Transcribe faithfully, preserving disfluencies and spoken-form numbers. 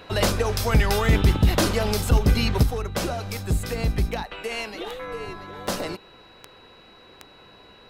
That dope running rampant. The youngins O D before the plug get the stamp it. God damn it.